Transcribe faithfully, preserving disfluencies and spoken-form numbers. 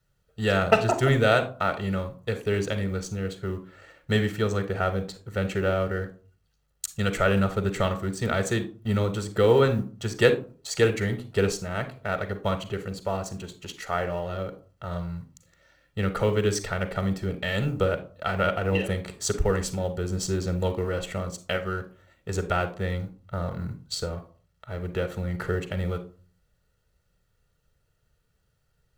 Yeah, just doing that, uh, you know, if there's any listeners who maybe feels like they haven't ventured out or, you know, tried enough of the Toronto food scene, I'd say, you know, just go and just get just get a drink, get a snack at like a bunch of different spots and just just try it all out. Um, you know, COVID is kind of coming to an end, but I don't, I don't Yeah. think supporting small businesses and local restaurants ever is a bad thing. Um, so I would definitely encourage any li-